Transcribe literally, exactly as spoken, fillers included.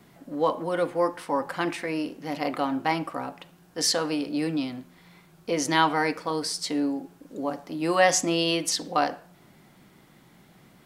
What would have worked for a country that had gone bankrupt, the Soviet Union, is now very close to what the U S needs, what